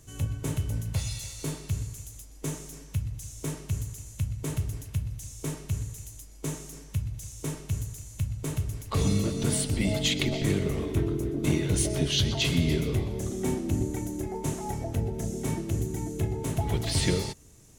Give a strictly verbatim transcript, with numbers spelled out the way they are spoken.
Комната, спички, пирог и остывший чаек. Вот все,